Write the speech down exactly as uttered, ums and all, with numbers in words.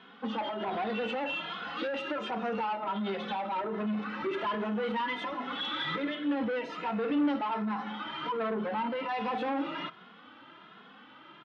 सफलता भएको छ। त्यस्तो सफलताहरू हामी यस्ता अरू पनि विस्तार गर्दै जानेछौँ। विभिन्न देशका विभिन्न भागमा पुलहरू बनाउँदै गएका छौँ।